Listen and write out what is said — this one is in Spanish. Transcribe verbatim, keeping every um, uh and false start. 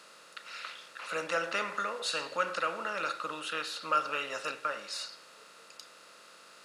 Frente al templo se encuentra una de las cruces más bellas del país.